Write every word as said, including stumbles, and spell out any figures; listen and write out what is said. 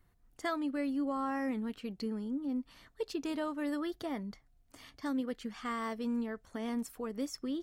Tell me where you are and what you're doing and what you did over the weekend. Tell me what you have in your plans for this week